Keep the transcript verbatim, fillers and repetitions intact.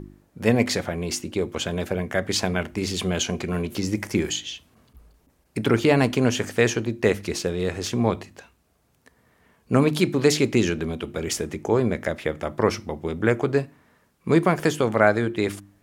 δεν εξαφανίστηκε όπως ανέφεραν κάποιες αναρτήσεις μέσων κοινωνικής δικτύωσης. Η τροχή ανακοίνωσε χθες ότι τέθηκε σε διαθεσιμότητα. Νομικοί που δεν σχετίζονται με το περιστατικό ή με κάποια από τα πρόσωπα που εμπλέκονται μου είπαν χθες το βράδυ ότι